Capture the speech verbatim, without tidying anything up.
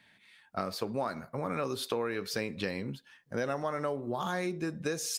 Uh, so one, I want to know the story of Saint James, and then I want to know, why did this